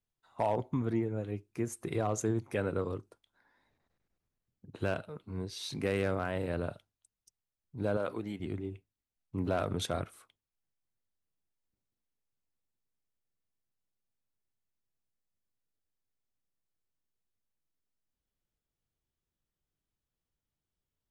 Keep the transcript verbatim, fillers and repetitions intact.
عمري ما ركزت ايه عاصمة كندا برضه. لا مش جاية معايا، لا. لا لا، قوليلي قوليلي. لا مش عارف.